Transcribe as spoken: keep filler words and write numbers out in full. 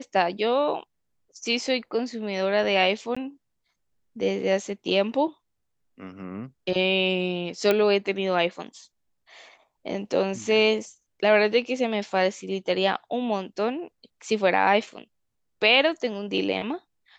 Está, yo sí soy consumidora de iPhone desde hace tiempo. Ujú. Eh, solo he tenido iPhones. Mm. Entonces, la verdad es que se me facilitaría un montón si fuera iPhone. Pero tengo un dilema